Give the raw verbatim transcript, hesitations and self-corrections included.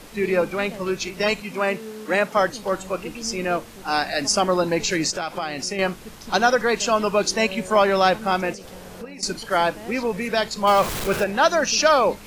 studio. Dwayne Colucci, thank you, Dwayne. Rampart Sportsbook and Casino uh, and Summerlin. Make sure you stop by and see him. Another great show in the books. Thank you for all your live comments. Please subscribe. We will be back tomorrow with another show